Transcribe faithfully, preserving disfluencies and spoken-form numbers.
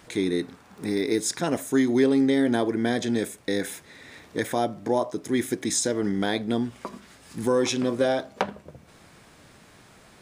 It's kind of freewheeling there, and I would imagine if if if I brought the three fifty-seven Magnum version of that,